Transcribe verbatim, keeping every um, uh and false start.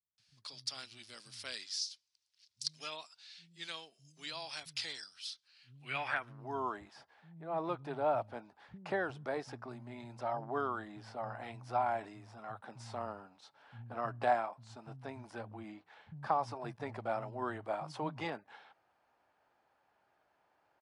difficult times we've ever faced? Well, you know, we all have cares. We all have worries. You know, I looked it up, and cares basically means our worries, our anxieties, and our concerns, and our doubts, and the things that we constantly think about and worry about. So again,